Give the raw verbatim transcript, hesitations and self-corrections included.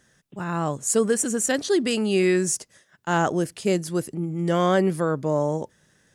Wow. So this is essentially being used uh, with kids with nonverbal